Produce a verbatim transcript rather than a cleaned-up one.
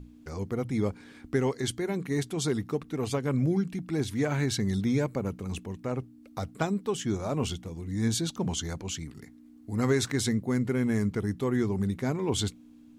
operativa, pero esperan que estos helicópteros hagan múltiples viajes en el día para transportar a tantos ciudadanos estadounidenses como sea posible. Una vez que se encuentren en territorio dominicano, los